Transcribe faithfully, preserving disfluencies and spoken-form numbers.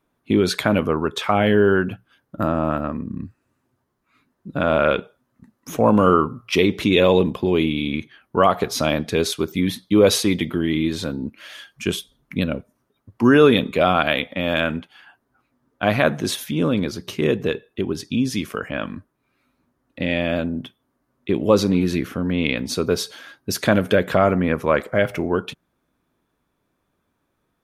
he was kind of a retired um, uh, former J P L employee, rocket scientist with U S C degrees, and just, you know, brilliant guy. And I had this feeling as a kid that it was easy for him, and it wasn't easy for me. And so this, this kind of dichotomy of like, I have to work to